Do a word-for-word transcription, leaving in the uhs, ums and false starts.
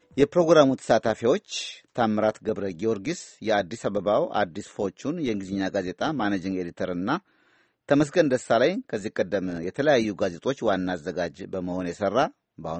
የፕሮግራሙ ተሳታፊዎች ታምራት ገብረ ጊዮርጊስ የአዲስ አበባው አዲስ ፎርቹን የእንግሊዝኛ ጋዜጣ ማኔጂንግ ኤዲተርና ተመስገን ደሳለኝ ከዚህ ቀደም የተለያዩ ጋዜጦች ዋና አዘጋጅ በመሆን የሰራ